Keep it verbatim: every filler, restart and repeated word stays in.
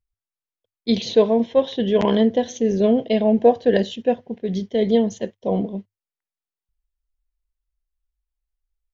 Il se renforce durant l'intersaison et remporte la Supercoupe d'Italie en septembre.